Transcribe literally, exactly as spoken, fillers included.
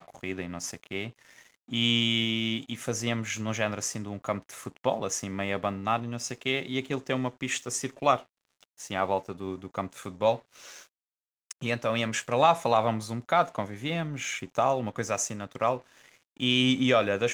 corrida e não sei quê. E, e fazíamos no género assim de um campo de futebol, assim meio abandonado e não sei quê, e aquilo tem uma pista circular, assim à volta do, do campo de futebol. E então íamos para lá, falávamos um bocado, convivíamos e tal, uma coisa assim natural. E, e olha, das